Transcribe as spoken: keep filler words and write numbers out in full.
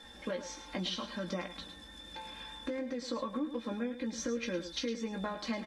place and shot her dead. Then they saw a group of American soldiers chasing about ten